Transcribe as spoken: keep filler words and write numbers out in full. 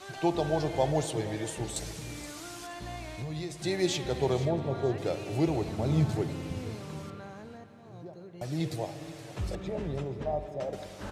Кто-то может помочь своими ресурсами. Но есть те вещи, которые можно только вырвать молитвой. Молитва. Зачем мне нужна церковь?